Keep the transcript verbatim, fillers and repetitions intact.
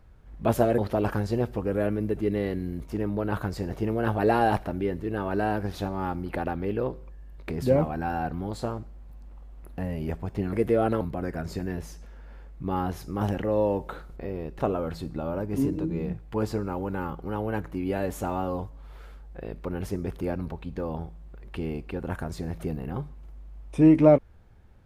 vas a ver gustar las canciones porque realmente tienen, tienen buenas canciones. Tienen buenas baladas también. Tiene una balada que se llama Mi Caramelo, que es ¿Ya? una balada hermosa. Eh, y después tienen que te van a un par de canciones más, más de rock. Eh, está la Versuit, la verdad que siento que puede ser una buena, una buena actividad de sábado, eh, ponerse a investigar un poquito qué, qué otras canciones tiene, ¿no? Sí, claro.